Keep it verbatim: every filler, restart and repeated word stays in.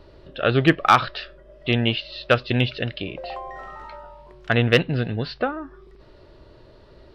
Also gib acht, dir nichts, dass dir nichts entgeht. An den Wänden sind Muster?